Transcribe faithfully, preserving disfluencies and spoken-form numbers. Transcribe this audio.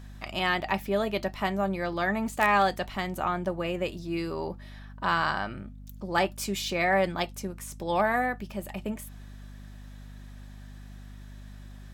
And I feel like it depends on your learning style. It depends on the way that you um, like to share and like to explore, because I think